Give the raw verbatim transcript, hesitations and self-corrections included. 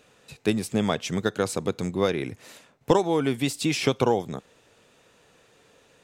теннисные матчи. Мы как раз об этом говорили. Пробовали ввести счет ровно.